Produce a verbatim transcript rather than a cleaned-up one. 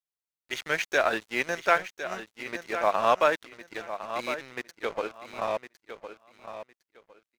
Ich möchte all jenen danken, die mit ihrer Arbeit und mit ihrer Arbeit mit geholfen haben.